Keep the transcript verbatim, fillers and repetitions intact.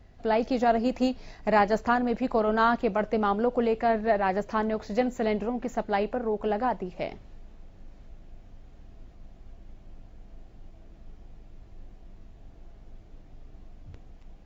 Apply की जा रही थी। राजस्थान में भी कोरोना के बढ़ते मामलों को लेकर राजस्थान ने ऑक्सीजन सिलेंडरों की सप्लाई पर रोक लगा दी है।